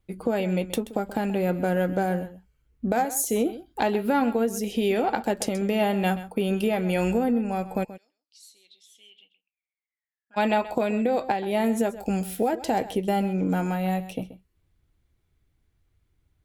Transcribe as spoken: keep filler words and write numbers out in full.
ilikuwa imetupwa kando ya barabara. Basi alivaa ngozi hiyo akatembea na kuingia miongoni mwa kondoo kisirisiri. Mwana-kondoo alianza kumfuata akidhani ni mama yake.